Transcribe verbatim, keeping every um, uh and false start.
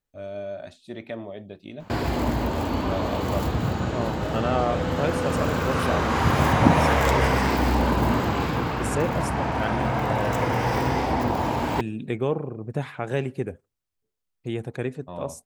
آه، اشتري كام معدة تقيلة؟ آه، برضه. اه انا كنت عايز اسالك برضه عن ازاي اصلا يعني آه، الايجار بتاعها غالي كده. هي تكاليف اه الأصل